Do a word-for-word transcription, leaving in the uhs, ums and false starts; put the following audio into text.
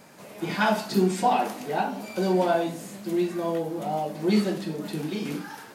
You have to fight, yeah? Otherwise, there is no uh, reason to, to leave.